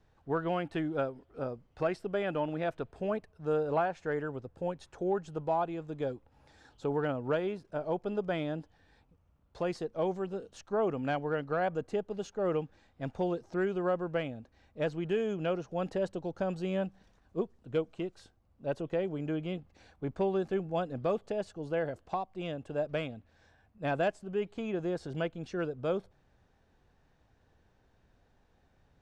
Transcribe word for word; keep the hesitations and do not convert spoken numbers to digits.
We're going to uh, uh, place the band on. We have to point the elastrator with the points towards the body of the goat. So we're going to raise, uh, open the band, place it over the scrotum. Now we're going to grab the tip of the scrotum and pull it through the rubber band. As we do, notice one testicle comes in. Oop, the goat kicks. That's okay. We can do it again. We pull it through one, and both testicles there have popped into that band. Now that's the big key to this, is making sure that both